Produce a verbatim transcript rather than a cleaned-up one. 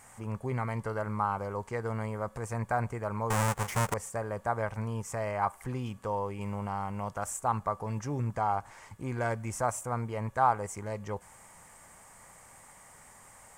l'inquinamento del mare, lo chiedono i rappresentanti del Movimento cinque Stelle Tavernise afflito in una nota stampa congiunta. Il disastro ambientale, si legge,